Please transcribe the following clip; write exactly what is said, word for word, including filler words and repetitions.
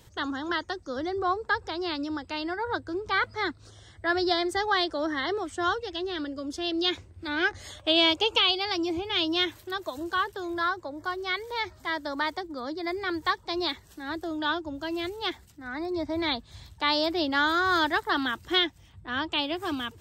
tầm khoảng ba tấc rưỡi đến bốn tấc cả nhà, nhưng mà cây nó rất là cứng cáp ha. Rồi bây giờ em sẽ quay cụ thể một số cho cả nhà mình cùng xem nha. Đó, thì cái cây nó là như thế này nha. Nó cũng có tương đối cũng có nhánh ha, cao từ ba tấc rưỡi cho đến năm tấc cả nhà. Nó tương đối cũng có nhánh nha. Nó như thế này. Cây thì nó rất là mập ha. Đó, cây rất là mập.